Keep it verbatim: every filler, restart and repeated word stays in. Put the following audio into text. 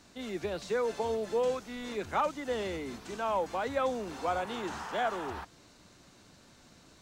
E venceu com o gol de Raudinei. Final Bahia um, Guarani zero.